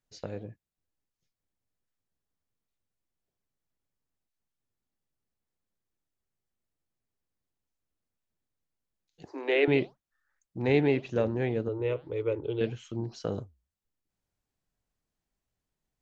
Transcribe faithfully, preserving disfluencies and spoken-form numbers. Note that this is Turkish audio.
vesaire. Ne yemeği, ne yemeği planlıyorsun ya da ne yapmayı ben öneri sunayım sana.